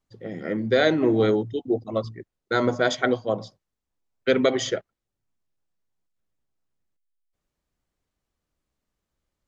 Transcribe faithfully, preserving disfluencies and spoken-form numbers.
يعني عمدان و- وطوب وخلاص كده، لا ما فيهاش حاجة خالص غير باب الشقة.